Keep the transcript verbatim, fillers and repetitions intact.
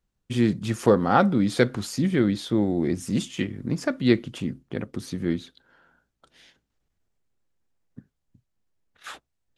de, de formado? Isso é possível? Isso existe? Eu nem sabia que tinha, que era possível isso.